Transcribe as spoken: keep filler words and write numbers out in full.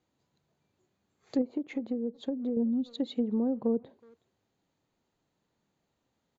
тысяча девятьсот девяносто седьмой год